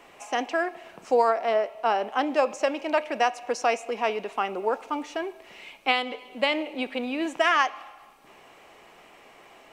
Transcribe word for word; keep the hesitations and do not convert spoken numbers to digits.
center. For a, an undoped semiconductor, that's precisely how you define the work function. And then you can use that